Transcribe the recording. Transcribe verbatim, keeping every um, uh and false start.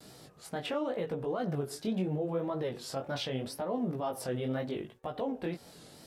Сначала это была двадцатидюймовая модель с соотношением сторон двадцать один на девять, потом тридцать.